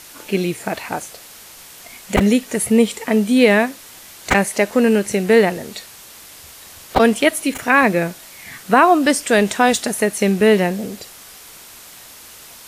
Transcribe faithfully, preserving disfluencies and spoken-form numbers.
geliefert hast, dann liegt es nicht an dir, dass der Kunde nur zehn Bilder nimmt. Und jetzt die Frage, warum bist du enttäuscht, dass er zehn Bilder nimmt?